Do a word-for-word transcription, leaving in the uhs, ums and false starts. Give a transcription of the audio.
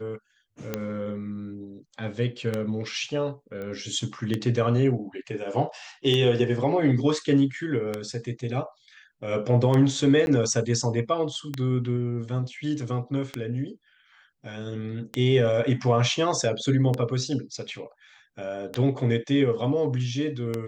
euh, euh, avec euh, mon chien, euh, je ne sais plus, l'été dernier ou l'été d'avant. Et euh, il y avait vraiment une grosse canicule euh, cet été-là. Euh, pendant une semaine, ça descendait pas en dessous de, de vingt-huit, vingt-neuf la nuit. Euh, et, euh, et pour un chien, c'est absolument pas possible, ça, tu vois. Euh, donc, on était vraiment obligé de